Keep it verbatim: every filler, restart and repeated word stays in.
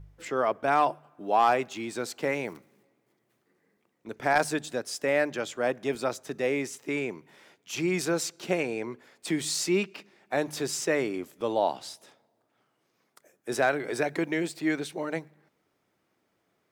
Scripture about why Jesus came. And the passage that Stan just read gives us today's theme. Jesus came to seek and to save the lost. Is that, is that good news to you this morning?